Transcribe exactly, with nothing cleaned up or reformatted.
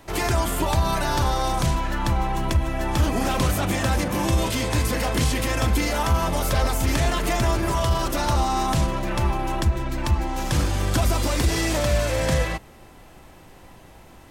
Che non suona una borsa piena di buchi, se capisci che non ti amo, sei una sirena che non nuota. Cosa puoi dire?